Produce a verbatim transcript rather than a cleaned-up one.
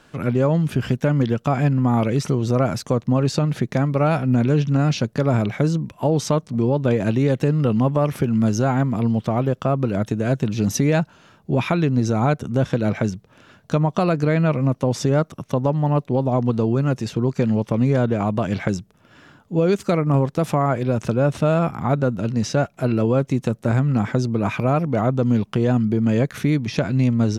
اليوم في ختام لقاء مع رئيس الوزراء سكوت موريسون في كامبرا أن لجنة شكلها الحزب أوصت بوضع آلية للنظر في المزاعم المتعلقة بالاعتداءات الجنسية وحل النزاعات داخل الحزب. كما قال جراينر أن التوصيات تضمنت وضع مدونة سلوك وطنية لأعضاء الحزب. ويذكر أنه ارتفع إلى ثلاثة عدد النساء اللواتي تتهمن حزب الأحرار بعدم القيام بما يكفي بشأن